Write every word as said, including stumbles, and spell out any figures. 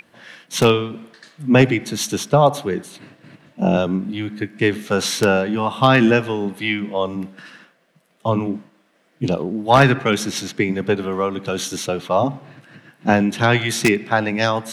So maybe just to start with, um, you could give us uh, your high-level view on, on you know, why the process has been a bit of a roller coaster so far, and how you see it panning out